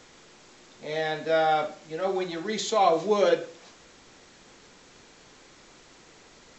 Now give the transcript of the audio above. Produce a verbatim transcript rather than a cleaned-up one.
And, uh, you know, when you resaw wood,